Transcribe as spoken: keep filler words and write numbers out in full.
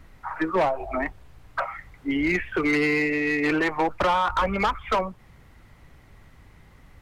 visuais, né? E isso me levou para animação.